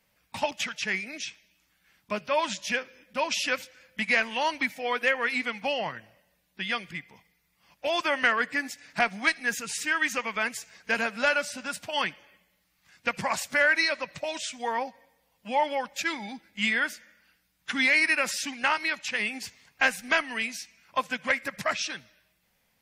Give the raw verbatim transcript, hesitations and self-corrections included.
culture change, but those, those shifts began long before they were even born, the young people. Older Americans have witnessed a series of events that have led us to this point. The prosperity of the post-World World War Two years created a tsunami of change as memories of the Great Depression.